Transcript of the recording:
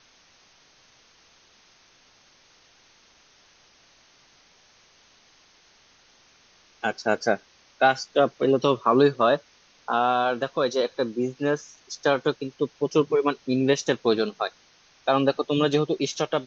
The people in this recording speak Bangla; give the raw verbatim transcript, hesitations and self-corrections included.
আচ্ছা আচ্ছা, কাজটা পেলে তো ভালোই হয়। আর দেখো, এই যে একটা বিজনেস স্টার্টও কিন্তু প্রচুর পরিমাণ ইনভেস্টের প্রয়োজন হয়। কারণ দেখো, তোমরা যেহেতু স্টার্ট